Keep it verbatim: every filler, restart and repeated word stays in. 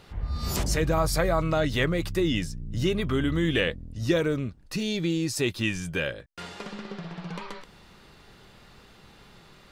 Seda Sayan'la Yemekteyiz yeni bölümüyle yarın T V sekizde.